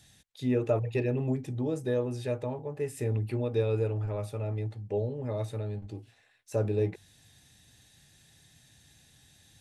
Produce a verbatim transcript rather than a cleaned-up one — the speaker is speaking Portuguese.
que eu tava querendo muito, e duas delas já estão acontecendo, que uma delas era um relacionamento bom, um relacionamento, sabe, legal.